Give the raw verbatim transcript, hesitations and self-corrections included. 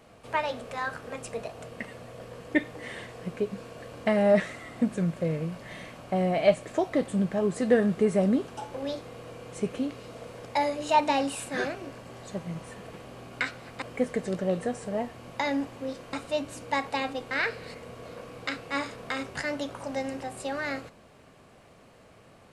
Pas la guitare, Mathieu Godette. Ok. Euh, tu me fais rire. Euh, Est-ce qu'il faut que tu nous parles aussi d'un de tes amis? Oui. C'est qui? Euh, Jade Allison. Jade Allison. Ah, ah. Qu'est-ce que tu voudrais dire sur elle? Euh, oui. Elle fait du patin avec moi. Elle, elle, elle prend des cours de natation. Elle...